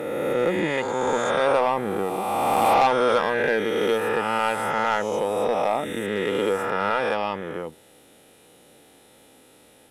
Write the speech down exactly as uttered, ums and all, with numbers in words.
Devam ediyor.